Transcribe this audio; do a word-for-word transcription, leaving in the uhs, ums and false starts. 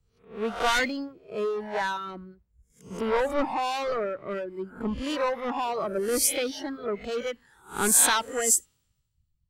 regarding a um, the overhaul or, or the complete overhaul of a lift station located on Southwest